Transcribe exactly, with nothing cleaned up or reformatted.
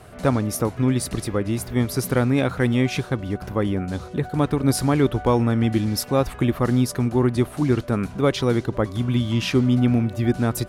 Там они столкнулись с противодействием со стороны охраняющих объект военных. Легкомоторный самолет упал на мебельный склад в калифорнийском городе Фуллертон. Два человека погибли, еще минимум девятнадцать